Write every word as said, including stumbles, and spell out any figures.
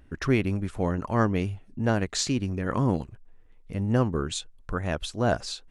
retreating before an army not exceeding their own, in numbers perhaps less.